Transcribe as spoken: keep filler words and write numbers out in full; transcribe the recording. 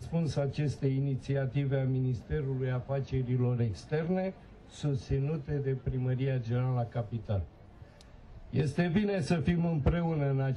Răspuns acestei inițiative a Ministerului Afacerilor Externe, susținute de Primăria Generală a Capitalei. Este bine să fim împreună în